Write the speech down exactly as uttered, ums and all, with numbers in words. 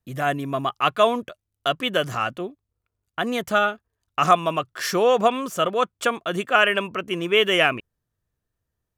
इदानीं मम अकौण्ट् अपि दधातु, अन्यथा अहं मम क्षोभं सर्वोच्चं अधिकारिणं प्रति निवेदयामि।